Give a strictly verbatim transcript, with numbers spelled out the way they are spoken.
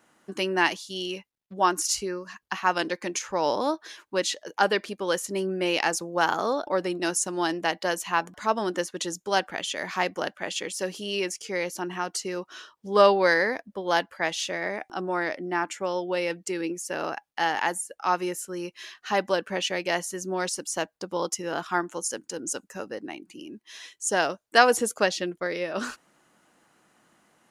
something that he wants to have under control, which other people listening may as well, or they know someone that does have the problem with this, which is blood pressure, high blood pressure. So he is curious on how to lower blood pressure, a more natural way of doing so, uh, as obviously high blood pressure, I guess, is more susceptible to the harmful symptoms of COVID nineteen. So that was his question for you.